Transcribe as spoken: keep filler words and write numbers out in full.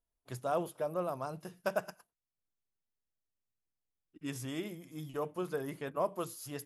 que estaba buscando al amante. Y sí, y yo pues le dije, no, pues si, es-